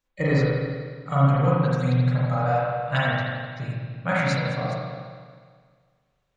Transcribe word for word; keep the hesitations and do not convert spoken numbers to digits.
It is on the road between Kampala and the Mashi Falls.